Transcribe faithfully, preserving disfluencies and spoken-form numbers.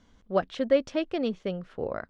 What should they take anything for?